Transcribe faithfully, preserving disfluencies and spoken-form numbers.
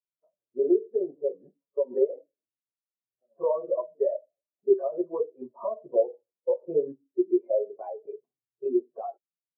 releasing him from the throes of death, because it was impossible for him to be held by him. He is God.